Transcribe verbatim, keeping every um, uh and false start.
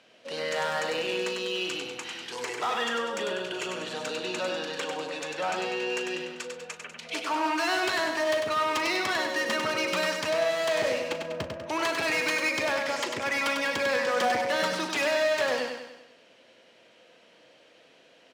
Delali, tú mi Babylon, girl, tu sonrisa angelical, eso fue que me trae. Y con demente, con mi mente te manifesté. Una cari baby girl, casi caribeña girl, doradita en su piel.